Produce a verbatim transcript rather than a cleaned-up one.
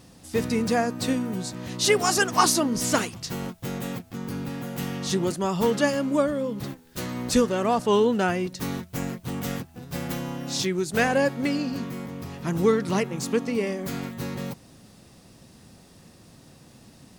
Fifteen tattoos, she was an awesome sight. She was my whole damn world till that awful night. She was mad at me, and word lightning split the air.